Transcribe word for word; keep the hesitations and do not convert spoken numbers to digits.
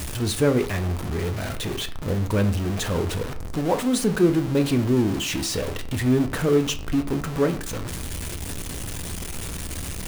and was very angry about it when Gwendolen told her. But what was the good of making rules, she said, if you encouraged people to break them?